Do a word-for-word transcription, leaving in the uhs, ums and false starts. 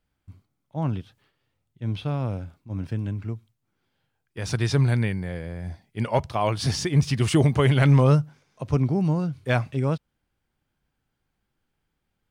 ordentligt, jamen så øh, må man finde en anden klub. Ja, så det er simpelthen en, øh, en opdragelsesinstitution på en eller anden måde. Og på den gode måde, ja. Ikke også?